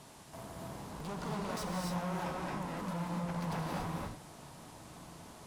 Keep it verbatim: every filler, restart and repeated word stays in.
Yo creo que la semana